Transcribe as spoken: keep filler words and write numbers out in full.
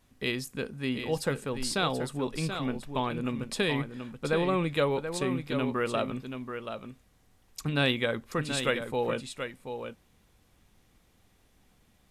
is that the auto-filled cells will increment by the number two, but they will only go up to the number eleven. And there you go, pretty straightforward.